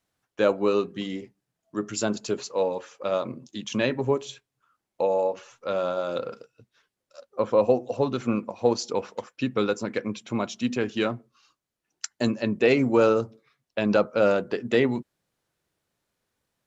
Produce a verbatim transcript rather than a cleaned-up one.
there will be representatives of um, each neighborhood, of uh, of a whole, whole different host of, of people. Let's not get into too much detail here. And, and they will end up, uh, they, they will